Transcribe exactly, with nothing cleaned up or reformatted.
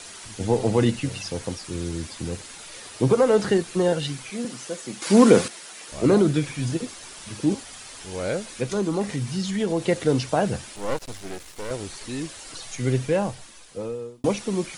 On voit, on voit les cubes qui sont en train de se, de se mettre. Donc on a notre énergie cube, ça c'est cool. Ouais. On a nos deux fusées, du coup. Ouais. Maintenant il nous manque les dix-huit roquettes launchpad. Ouais, ça je vais les faire aussi. Si tu veux les faire, euh, moi je peux m'occuper